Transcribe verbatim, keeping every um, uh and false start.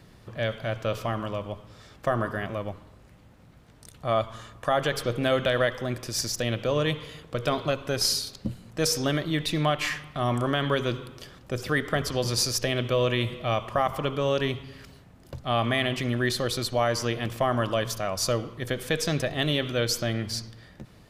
at, at the farmer level, farmer grant level. Uh, projects with no direct link to sustainability, but don't let this, this limit you too much. Um, remember the, the three principles of sustainability: uh, profitability, uh, managing your resources wisely, and farmer lifestyle. So if it fits into any of those things,